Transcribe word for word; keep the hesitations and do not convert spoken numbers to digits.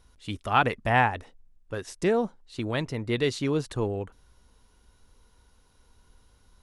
She thought it bad, but still she went and did as she was told.